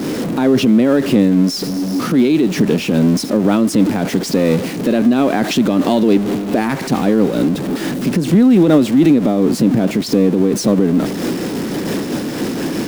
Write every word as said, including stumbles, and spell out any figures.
Irish Americans created traditions around Saint Patrick's Day that have now actually gone all the way back to Ireland. Because really, when I was reading about Saint Patrick's Day, the way it's celebrated now,